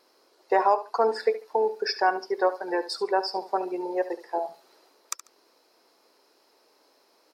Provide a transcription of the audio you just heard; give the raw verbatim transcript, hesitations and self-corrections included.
Der Hauptkonfliktpunkt bestand jedoch in der Zulassung von Generika.